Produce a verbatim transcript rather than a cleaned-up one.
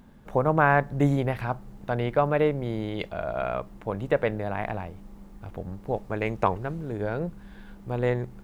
ผลออกมาดีนะครับตอนนี้ก็ไม่ได้มีผลที่จะเป็นเนื้อร้ายอะไรครับผมพวกมะเร็งต่อมน้ำเหลืองมะเร็ง